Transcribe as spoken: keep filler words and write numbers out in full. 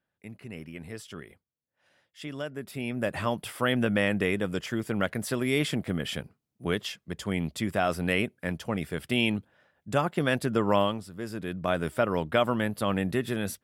in Canadian history. She led the team that helped frame the mandate of the Truth and Reconciliation Commission, which, between two thousand eight and twenty fifteen, documented the wrongs visited by the federal government on Indigenous